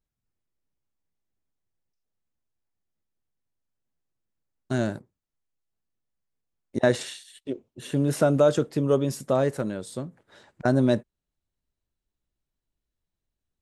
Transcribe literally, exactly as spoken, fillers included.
Evet. Ya şi- şimdi sen daha çok Tim Robbins'i daha iyi tanıyorsun. Ben de Matt